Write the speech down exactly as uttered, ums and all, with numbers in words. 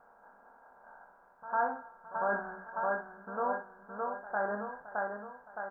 Hi, bud, bud, no, no, silence, silence, silence.